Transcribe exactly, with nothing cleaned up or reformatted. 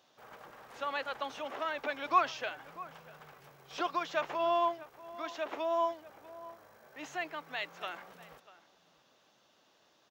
cent mètres, attention, frein, épingle gauche. Sur gauche à fond, gauche à fond. Et cinquante mètres.